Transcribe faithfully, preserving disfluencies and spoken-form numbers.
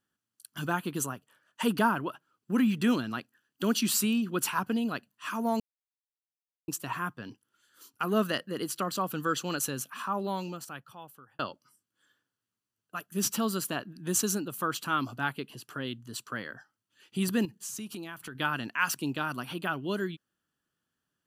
Habakkuk is like, hey, God, what, what are you doing? Like, don't you see what's happening? Like, how long things to happen? I love that, that it starts off in verse one. It says, how long must I call for help? Like, this tells us that this isn't the first time Habakkuk has prayed this prayer. He's been seeking after God and asking God, like, hey, God, what are you